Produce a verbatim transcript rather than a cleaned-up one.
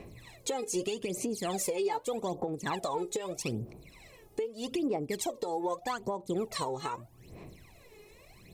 將自己嘅思想寫入中國共產黨章程，並以驚人嘅速度獲得各種頭銜。